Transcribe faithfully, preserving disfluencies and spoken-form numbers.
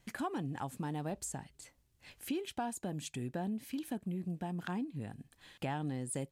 Willkommen auf meiner Website. Viel Spaß beim Stöbern, viel Vergnügen beim Reinhören. Gerne setzt